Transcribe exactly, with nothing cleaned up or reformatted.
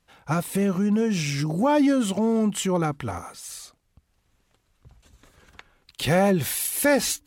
à faire une joyeuse ronde sur la place. Quelle fête